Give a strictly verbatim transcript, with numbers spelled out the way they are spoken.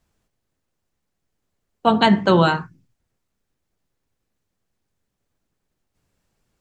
ป้องกันตัว